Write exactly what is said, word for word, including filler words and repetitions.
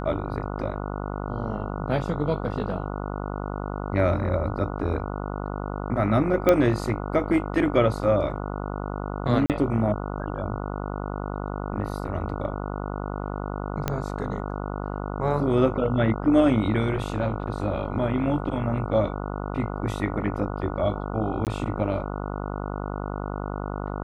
ある、絶対。ああ、外食ばっかしてた。いやいや、だって、まあなんだかんだでせっかく行ってるからさ、こんなとこもあったじゃん。レストランとか。確かに。まあ、そう、だからまあ行く前にいろいろ調べてさ、まあ妹もなんかピックしてくれたっていうか、あ、ここ美味しいから